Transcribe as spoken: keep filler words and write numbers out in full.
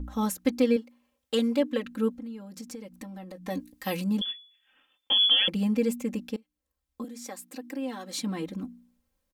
ഹോസ്പിറ്റലിൽ എന്റെ ബ്ലഡ് ഗ്രൂപ്പിന് യോജിച്ച രക്തം കണ്ടെത്താൻ കഴിഞ്ഞില്ല. അടിയന്തര സ്ഥിതിക്ക് ഒരു ശസ്ത്രക്രിയ ആവശ്യമായിരുന്നു.